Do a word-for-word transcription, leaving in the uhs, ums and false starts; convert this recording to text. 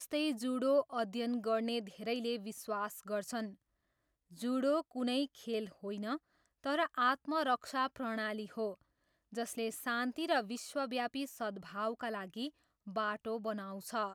जस्तै जुडो अध्ययन गर्ने धेरैले विश्वास गर्छन्, जुडो कुनै खेल होइन तर आत्मरक्षा प्रणाली हो जसले शान्ति र विश्वव्यापी सद्भावका लागि बाटो बनाउँछ।